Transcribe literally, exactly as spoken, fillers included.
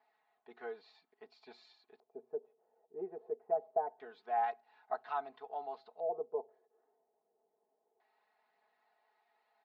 because it's just, it's just such, these are success factors that are common to almost all the books